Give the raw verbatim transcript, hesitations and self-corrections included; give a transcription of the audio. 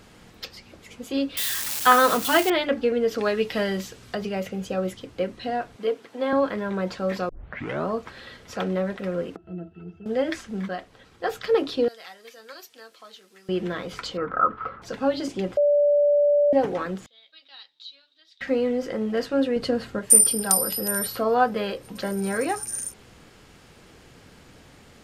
as you guys can see. Um, I'm probably gonna end up giving this away because, as you guys can see, I always get dip dip nail, and on my toes are real, so I'm never gonna really end up using this. But that's kind of cute. They added this. I know this nail polish is really nice too, though. So I'll probably just give it at once. We got two of these creams, and this one's retails for fifteen dollars, and they're Sola de Janeiro.